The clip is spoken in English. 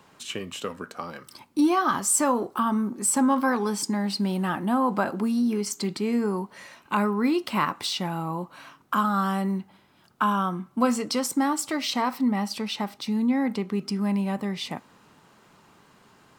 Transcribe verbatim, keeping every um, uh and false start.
changed over time. Yeah. So um, some of our listeners may not know, but we used to do a recap show on, um, was it just MasterChef and MasterChef Junior, or did we do any other show?